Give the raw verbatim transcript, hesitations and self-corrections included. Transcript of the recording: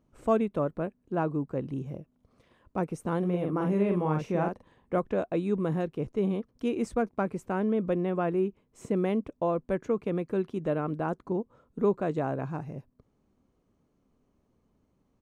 फौरी तौर पर लागू कर ली है। पाकिस्तान में माहिर मुआशियात डॉक्टर अयूब महर कहते हैं कि इस वक्त पाकिस्तान में बनने वाली सीमेंट और पेट्रोकेमिकल की दरामदात को रोका जा रहा है।